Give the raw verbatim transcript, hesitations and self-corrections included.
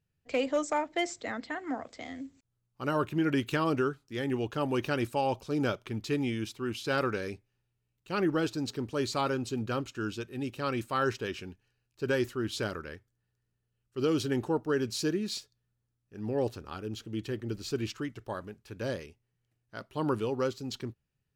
Cahill's office, downtown Morrilton. On our community calendar, the annual Conway County Fall Cleanup continues through Saturday. County residents can place items in dumpsters at any county fire station today through Saturday. For those in incorporated cities, in Morrilton, items can be taken to the city street department today. At Plumerville, residents can